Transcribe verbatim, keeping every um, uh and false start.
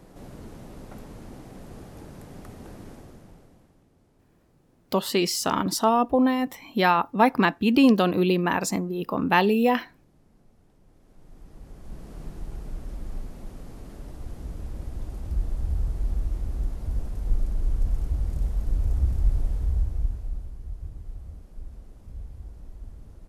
Tosissaan saapuneet, ja vaikka mä pidin ton ylimääräisen viikon väliä,